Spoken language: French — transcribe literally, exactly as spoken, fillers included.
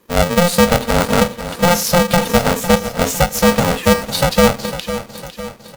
deux cent quatre-vingt-un, trois cent quatre-vingt-seize et sept cent quarante-huit.